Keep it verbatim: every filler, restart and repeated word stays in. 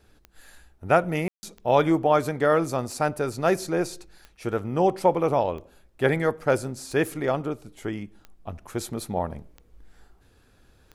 And that means all you boys and girls on Santa's nice list should have no trouble at all getting your presents safely under the tree on Christmas morning.